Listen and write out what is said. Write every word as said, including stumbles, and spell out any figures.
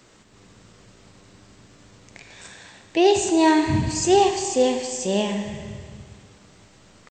Песня «Все, все, все».